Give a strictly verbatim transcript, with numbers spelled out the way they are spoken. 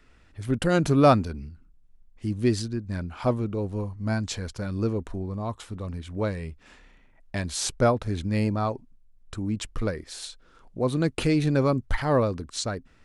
His return to London, he visited and hovered over Manchester and Liverpool and Oxford on his way, and spelt his name out to each place, was an occasion of unparalleled excitement.